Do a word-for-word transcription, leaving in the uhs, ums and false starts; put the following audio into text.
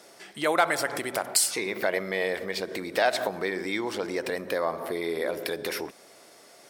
Hi haurà més activitats? Sí, farem més, més activitats. Com bé dius, el dia trenta vam fer el tret de sortida.